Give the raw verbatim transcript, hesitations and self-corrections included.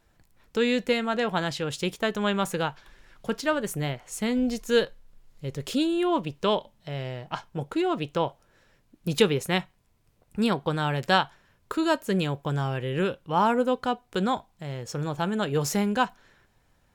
というテーマでお話をしていきたいと思いますが、こちらはですね、先日、えっと、金曜日と、えー、あ、木曜日と日曜日ですね、に行われたくがつに行われるワールドカップの、えー、それのための予選が